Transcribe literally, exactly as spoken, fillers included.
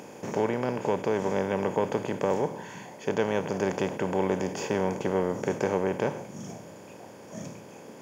পরিমাণ কত এবং এর আমরা কত কি পাবো সেটা আমি আপনাদেরকে একটু বলে দিচ্ছি এবং কিভাবে পেতে হবে এটা।